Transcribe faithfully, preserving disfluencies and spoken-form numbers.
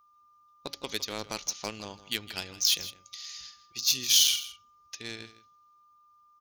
Odpowiedziała bardzo wolno, jąkając się. Widzisz, ty